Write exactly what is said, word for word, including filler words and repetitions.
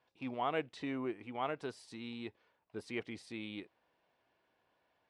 He wanted to he wanted to see the C F T C